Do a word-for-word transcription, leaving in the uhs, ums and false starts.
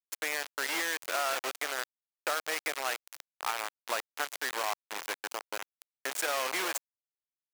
band for years. Uh, was gonna start making like I don't know, like country rock music or something. And so he was